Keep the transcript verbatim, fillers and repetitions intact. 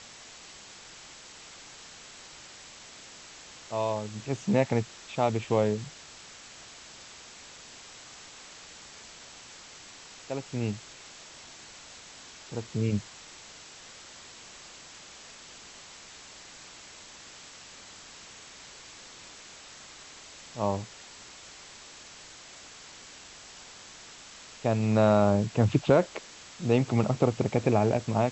اه بتحس ان هي كانت شعبي شويه. ثلاث سنين. ثلاث سنين. اه كان آه، كان في تراك، ده يمكن من اكتر التراكات اللي علقت معايا.